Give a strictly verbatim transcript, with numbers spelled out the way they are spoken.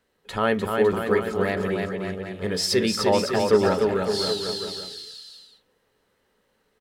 Time before the great calamity in a city called Eldorelis.